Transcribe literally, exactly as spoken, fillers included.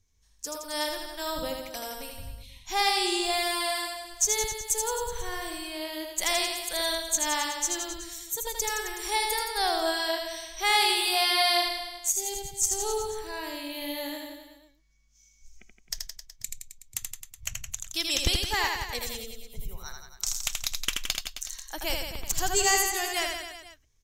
Don't let them know we're coming. Hey yeah, tiptoe higher. Take some time to simmer down and head down lower. Hey yeah, tiptoe higher. Give me a big clap if you if you want. Okay, hope you guys enjoyed it.